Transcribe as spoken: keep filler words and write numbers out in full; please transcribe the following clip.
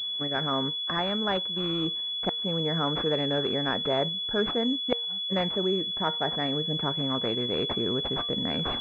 when we got home. I am like the text me when you're home so that I know that you're not dead person. Yeah. And then so we talked last night, and we've been talking all day today too, which has been nice.